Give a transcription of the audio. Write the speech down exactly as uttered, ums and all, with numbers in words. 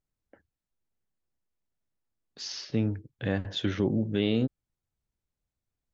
Sim, é. Se o jogo vem.